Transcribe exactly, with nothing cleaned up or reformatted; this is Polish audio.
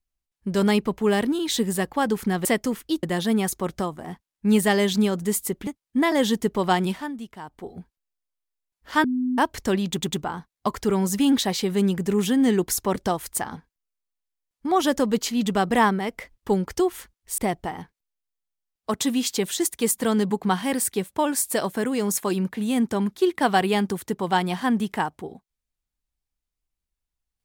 Do najpopularniejszych zakładów na setów i wydarzenia sportowe, niezależnie od dyscypliny, należy typowanie handicapu. Handicap to liczba, o którą zwiększa się wynik drużyny lub sportowca. Może to być liczba bramek, punktów, stp. Oczywiście wszystkie strony bukmacherskie w Polsce oferują swoim klientom kilka wariantów typowania handicapu.